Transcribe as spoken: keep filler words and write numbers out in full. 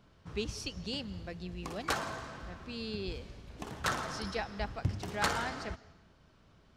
basic game bagi Wiwon. Tapi sejak mendapat kecederaan